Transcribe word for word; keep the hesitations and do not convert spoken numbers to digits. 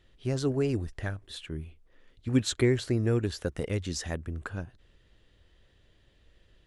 He has a way with tapestry. You would scarcely notice that the edges had been cut.